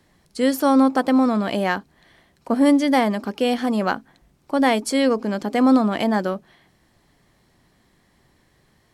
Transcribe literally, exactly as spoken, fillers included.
重層の建物の絵や、古墳時代の家系埴輪、古代中国の建物の絵など、